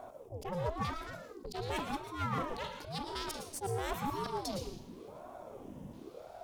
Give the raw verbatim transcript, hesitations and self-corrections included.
Jama'a, jama'a, sama